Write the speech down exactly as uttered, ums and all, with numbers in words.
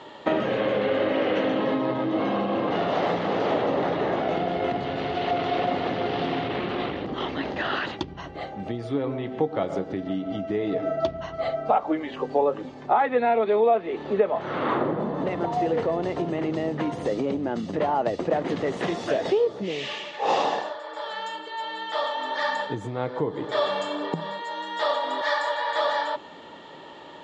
Vizuelni pokazatelji ideje. Svaku imičko polazi. Ajde narode, ulazi, idemo. Nemam silikone i meni ne vise. Ja imam prave, pravcate sise. Pitni. Znakovi.